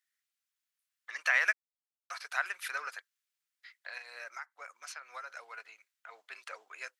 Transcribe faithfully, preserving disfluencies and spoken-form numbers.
إن أنت عيالك تروح تتعلّم في دولة تانية، آآ معاك و مثلًا ولد أو ولدين أو بنت أو ي